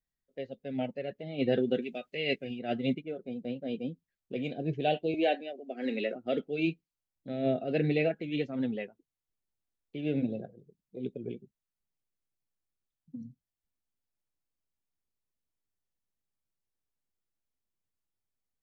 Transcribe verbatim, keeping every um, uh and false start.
पे सब पे मारते रहते हैं, इधर उधर की बातें, कहीं राजनीति की और कहीं कहीं कहीं कहीं। लेकिन अभी फिलहाल कोई भी आदमी आपको बाहर नहीं मिलेगा, हर कोई अ, अगर मिलेगा टीवी के सामने मिलेगा। टीवी में मिलेगा, बिल्कुल बिल्कुल बिल्कुल। हम्म,